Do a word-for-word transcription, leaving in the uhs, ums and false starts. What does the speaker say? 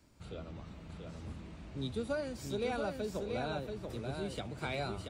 失恋了吗？失恋了吗？你就算失恋了、分手了，也不至于想不开呀。